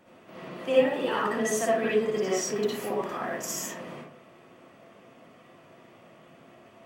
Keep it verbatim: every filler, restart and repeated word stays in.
There, the alchemist separated the disc into four parts.